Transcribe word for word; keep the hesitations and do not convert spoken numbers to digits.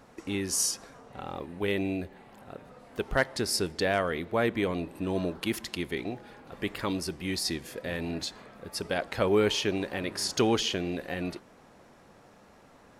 is uh, when uh, the practice of dowry, way beyond normal gift giving, uh, becomes abusive, and it's about coercion and extortion and